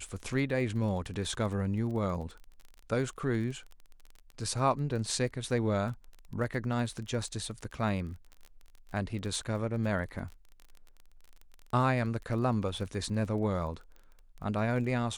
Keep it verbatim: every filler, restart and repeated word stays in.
for three days more to discover a new world. Those crews, disheartened and sick as they were, recognized the justice of the claim, and he discovered America. I am the Columbus of this nether world, and I only ask